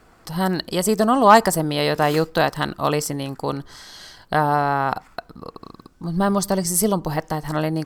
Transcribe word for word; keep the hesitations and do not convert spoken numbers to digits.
Hän, ja siitä on ollut aikaisemmin jo jotain juttuja, että hän olisi niin kuin, ää, mutta mä en muista, oliko se silloin puhetta, että hän oli niin